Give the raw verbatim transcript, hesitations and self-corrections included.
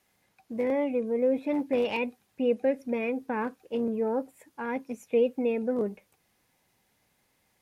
The Revolution play at People's Bank Park in York's Arch Street neighborhood.